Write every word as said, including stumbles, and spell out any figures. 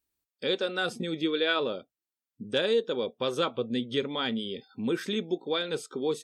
Это нас не удивляло. До этого по Западной Германии мы шли буквально сквозь